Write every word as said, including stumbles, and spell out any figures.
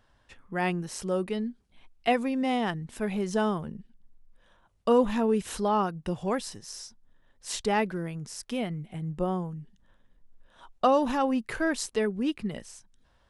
rang the slogan, "Every man for his own." Oh, how we flogged the horses, staggering skin and bone. Oh, how we cursed their weakness,